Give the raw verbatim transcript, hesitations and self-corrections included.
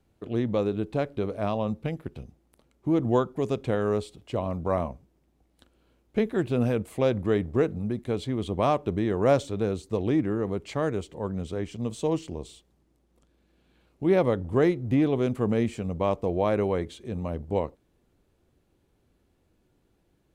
by the detective Alan Pinkerton, who had worked with the terrorist John Brown. Pinkerton had fled Great Britain because he was about to be arrested as the leader of a Chartist organization of socialists. We have a great deal of information about the Wide Awakes in my book.